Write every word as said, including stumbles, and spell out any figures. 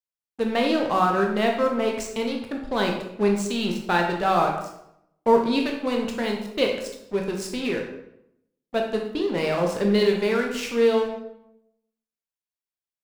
The male otter never makes any complaint when seized by the dogs, or even when transfixed with a spear, but the females emit a very shrill